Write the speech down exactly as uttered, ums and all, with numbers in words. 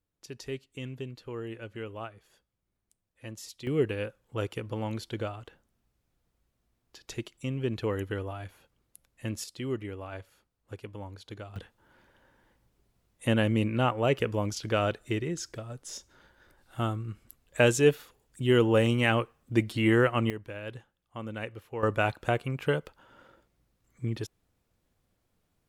to take inventory of your life and steward it like it belongs to God. To take inventory of your life and steward your life like it belongs to God. And I mean, not like it belongs to God, it is God's. Um, as if you're laying out the gear on your bed on the night before a backpacking trip. You just